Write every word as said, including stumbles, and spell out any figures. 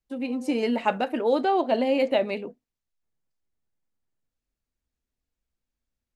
شوفي انت اللي حباه في الاوضه وخليها هي تعمله.